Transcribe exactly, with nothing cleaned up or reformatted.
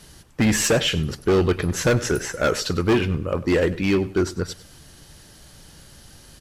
These sessions build a consensus as to the vision of the ideal business.